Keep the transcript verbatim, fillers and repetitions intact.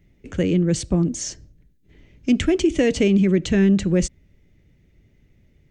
in response. In twenty thirteen, he returned to West